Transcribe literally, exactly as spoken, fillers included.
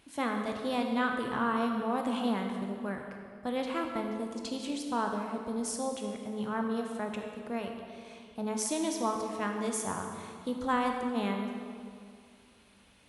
found that he had not the eye nor the hand for the work. But it happened that the teacher's father had been a soldier in the army of Frederick the Great, and as soon as Walter found this out, he plied the man